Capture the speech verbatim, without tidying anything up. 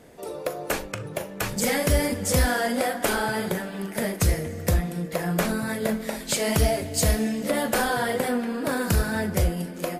जगज्जालपालं खचत्कण्ठमालं शरच्चन्द्रबालं महादैत्य